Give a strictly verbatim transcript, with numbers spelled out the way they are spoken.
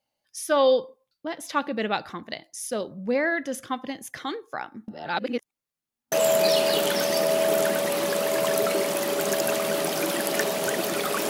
So let's talk a bit about confidence. So where does confidence come from?